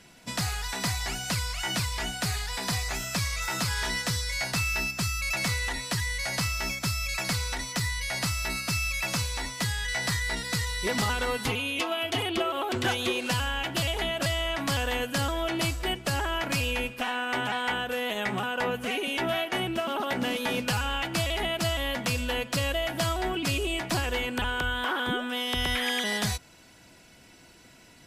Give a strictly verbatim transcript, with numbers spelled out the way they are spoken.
ये मारो जीवड़लो नहीं लागे रे मर जाऊं लिकटारी खार मारो जीवड़लो नहीं लागे रे दिल कर जाऊं ली थरे नाम